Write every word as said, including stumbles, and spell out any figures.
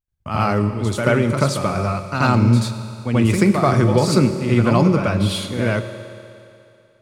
I was very impressed by that. And when you think about who wasn't even on the bench, you know,